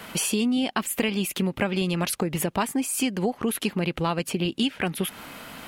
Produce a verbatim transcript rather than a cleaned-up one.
В Сении австралийским управлением морской безопасности двух русских мореплавателей и французских